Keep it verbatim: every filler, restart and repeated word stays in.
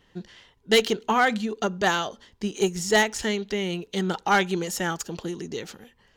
they can argue about the exact same thing and the argument sounds completely different.